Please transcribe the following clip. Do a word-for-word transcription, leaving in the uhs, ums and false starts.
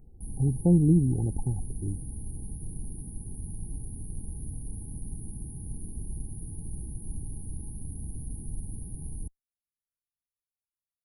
I was trying to lead you on a path at least.